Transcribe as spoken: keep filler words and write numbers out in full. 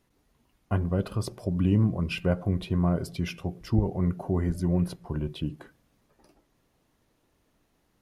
Ein weiteres Problem und Schwerpunktthema ist die Struktur- und Kohäsionspolitik.